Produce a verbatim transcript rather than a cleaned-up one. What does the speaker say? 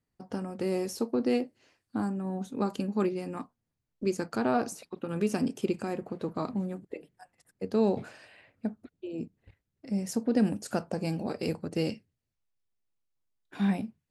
ったので、そこであのワーキングホリデーのビザから仕事のビザに切り替えることが運よくできたんですけど、やっぱり、えーそこでも使った言語は英語で、はい。